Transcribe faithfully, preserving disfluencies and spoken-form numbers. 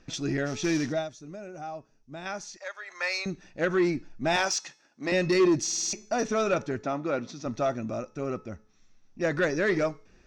Actually here, I'll show you the graphs in a minute, how masks, every main, every mask mandated, I throw that up there, Tom, go ahead, since I'm talking about it, throw it up there. Yeah, great, there you go.